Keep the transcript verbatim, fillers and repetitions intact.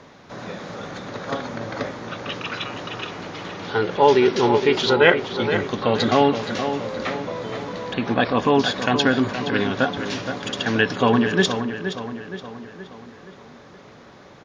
And all the normal features are there. You can put calls on hold, take them back off hold, transfer them, everything like that. Just terminate the call when you're finished.